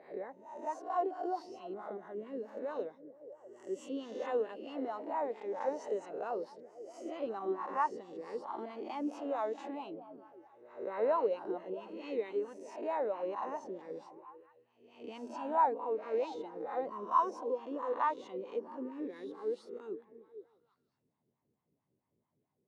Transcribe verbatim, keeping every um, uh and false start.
The C N O of female character dressed as a ghost, sitting on the passengers on an M T R train. The railway company figured it would scare away passengers. The M T R Corporation wrote an impossible legal action if commuters were spooked.